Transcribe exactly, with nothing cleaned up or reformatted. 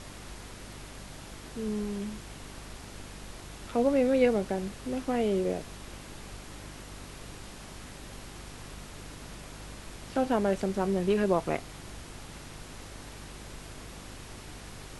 อืมเขาก็มีไม่เยอะเหมือนกันไม่ค่อยแบบชอบทำอะไรซ้ำๆอย่างที่เคยบอกแหละ